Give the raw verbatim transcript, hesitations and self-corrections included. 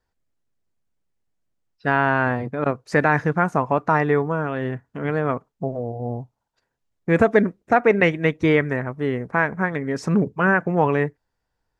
ใช่ก็แบบเสียดายคือภาคสองเขาตายเร็วมากเลยมันก็เลยแบบโอ้โหคือถ้าเป็นถ้าเป็นในในเกมเนี่ยครับพี่ภาคภาคหนึ่งเนี่ยสนุกมากผมบอกเลย